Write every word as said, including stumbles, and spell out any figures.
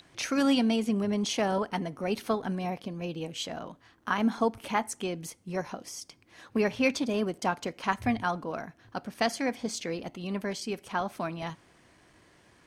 Truly Amazing Women Show and the Grateful American Radio Show. I'm Hope Katz-Gibbs, your host. We are here today with Doctor Catherine Algor, a professor of history at the University of California